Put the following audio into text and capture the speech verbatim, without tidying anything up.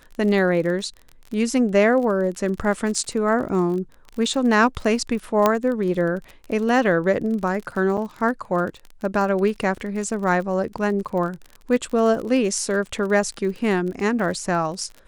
the narrators, using their words in preference to our own, we shall now place before the reader a letter written by Colonel Harcourt about a week after his arrival at Glencore, which will at least serve to rescue him and ourselves